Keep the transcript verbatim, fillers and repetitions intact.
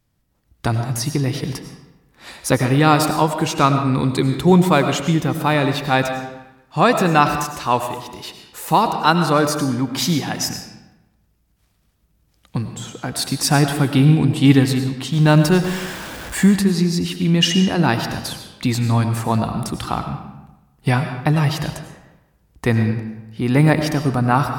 Dann hat sie gelächelt. Zachariah ist aufgestanden und im Tonfall gespielter Feierlichkeit: »Heute Nacht taufe ich dich. Fortan sollst du Luki heißen.« Und als die Zeit verging und jeder sie Luki nannte, fühlte sie sich, wie mir schien, erleichtert, diesen neuen Vornamen zu tragen. Ja, erleichtert. Denn je länger ich darüber nachdachte,